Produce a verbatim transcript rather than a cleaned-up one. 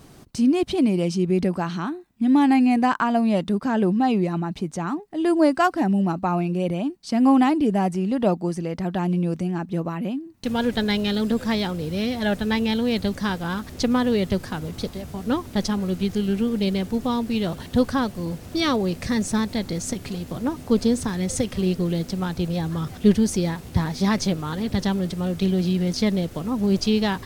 ဒီနေ့ဖြစ်နေတဲ့ရေဘေးဒုက္ခဟာမြန်မာနိုင်ငံသားအလုံးရဲ့ဒုက္ခလို့မှတ်ယူရမှာဖြစ်ကြောင်းအလူငွေကောက်ခံမှုမှာပါဝင်ခဲ့တဲ့ရန်ကုန်တိုင်းဒေသကြီးလွှတ်တော်ကိုယ်စားလှယ်ဒေါက်တာညိုညိုသင်းကပြောပါတယ်ကျမတို့တနိုင်ငံလုံးဒုက္ခရောက်နေတယ်အဲ့တော့တနိုင်ငံလုံးရဲ့ဒုက္ခကကျမတို့ရဲ့ဒုက္ခပဲဖြစ်တယ်ပေါ့နော်ဒါကြောင့်မလို့ပြည်သူလူထုအနေနဲ့ပူးပေါင်းပြီးတော့ဒုက္ခကိုမျှဝေခံစားတတ်တဲ့စိတ်ကလေးပေါ့နော်ကိုချင်းစာတဲ့စိတ်ကလေးကိုလည်းကျမဒီနေရာမှာလူထုစီကဒါရချင်ပါတယ်ဒါကြောင့်မလို့ကျမတို့ဒီလိုရည်ပဲချက်နဲ့ပေါ့နော်ငွေကြေးက